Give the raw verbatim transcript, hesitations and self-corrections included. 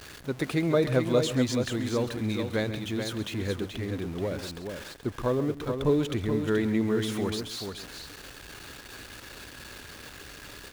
That the king might have less reason to exult in the advantages which he had obtained in the west, the Parliament opposed to him very numerous forces.